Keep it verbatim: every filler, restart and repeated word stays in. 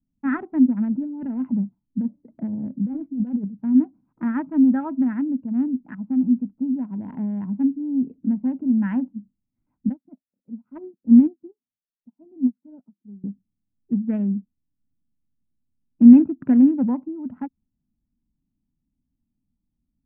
أنا عارفة أنتِ عملتيها مرّة واحدة، بس آآ ده مش مُبرر فاهمة؟ أنا عارفة إن ده غصبٍ عنِّك كمان عشان أنتِ بتيجي على آآ عشان في مشاكل معاكِ، بس الحل إن أنتِ تحلّي المشكلة الأصلية. إزاي؟ إن أنتِ تكلّمي باباكِ وتح